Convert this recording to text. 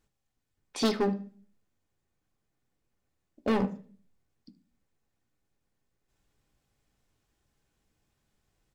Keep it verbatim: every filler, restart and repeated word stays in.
几乎。嗯。